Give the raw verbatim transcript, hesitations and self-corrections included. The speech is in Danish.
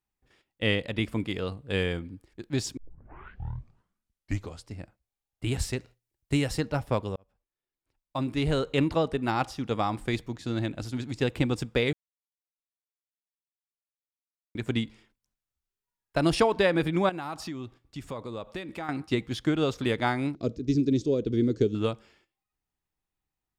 øh, at det ikke fungerede. Øh, hvis... Det er ikke også det her. Det er jeg selv. Det er jeg selv, der har fucket op. Om det havde ændret det narrativ, der var om Facebook sidenhen. Altså hvis, hvis de havde kæmpet tilbage. Det er fordi, der er noget sjovt der med, fordi nu er narrativet, de fuckede op dengang, de har ikke beskyttet os flere gange, og det er ligesom den historie, der bliver ved med at køre videre.